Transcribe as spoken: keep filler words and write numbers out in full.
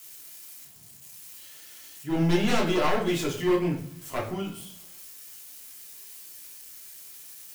Jo mere vi afviser styrken fra Gud,